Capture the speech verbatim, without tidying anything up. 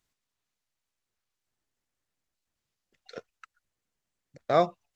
बताओ।